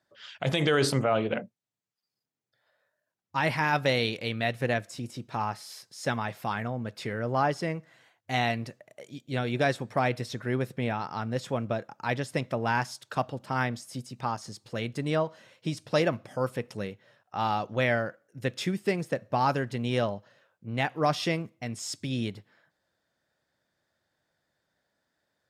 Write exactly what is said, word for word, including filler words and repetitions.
I think there is some value there. I have a, a Medvedev Tsitsipas semifinal materializing. And, you know, you guys will probably disagree with me on, on this one, but I just think the last couple times Tsitsipas has played Daniil, he's played him perfectly, uh, where the two things that bother Daniil, net rushing and speed,